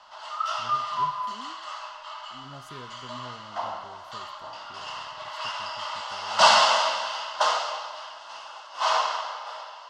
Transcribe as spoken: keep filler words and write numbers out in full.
Man ser att de har en på Facebook.